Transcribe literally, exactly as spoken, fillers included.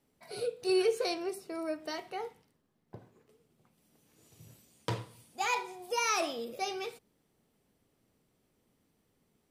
Can you say Mister Rebecca? That's Daddy. Say Mister